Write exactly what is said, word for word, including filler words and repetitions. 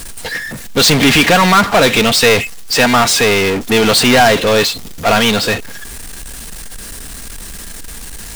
Lo simplificaron más para que, no sé, sea más eh, de velocidad y todo eso. Para mí, no sé.